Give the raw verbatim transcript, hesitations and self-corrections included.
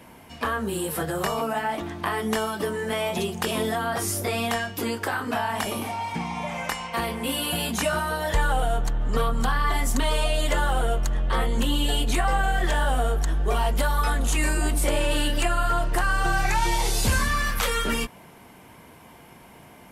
I'm here for the whole ride. I know the magic get lost, ain't up to come by. I need your love, my mind's made up. I need your love, why don't you take your car and drive to me?